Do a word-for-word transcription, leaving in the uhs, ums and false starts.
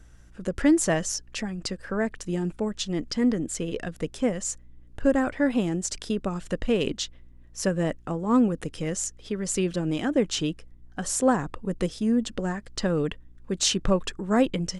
The princess, trying to correct the unfortunate tendency of the kiss, put out her hands to keep off the page, so that, along with the kiss, he received on the other cheek a slap with the huge black toad, which she poked right into